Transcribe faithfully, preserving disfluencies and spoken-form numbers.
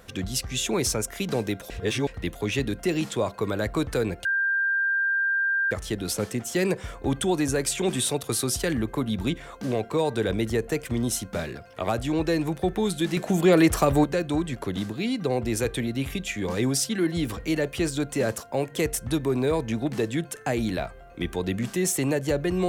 de discussion et s'inscrit dans des, pro- des projets de territoire comme à la Cotonne, quartier de Saint-Étienne, autour des actions du centre social Le Colibri ou encore de la médiathèque municipale. Radio Ondaine vous propose de découvrir les travaux d'ados du Colibri dans des ateliers d'écriture et aussi le livre et la pièce de théâtre En quête de bonheur du groupe d'adultes Aïla. Mais pour débuter, c'est Nadia Benmont